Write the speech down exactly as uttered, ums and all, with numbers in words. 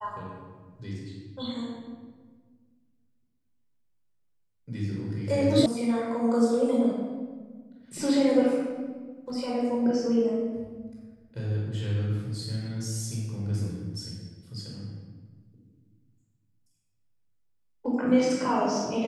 Ok. Dizes. Diz o que é que É, mas dizes? funcionar com gasolina, não? Se o gerador funciona com gasolina. Ah, o gerador funciona sim com gasolina. Sim, funciona. O que neste caso era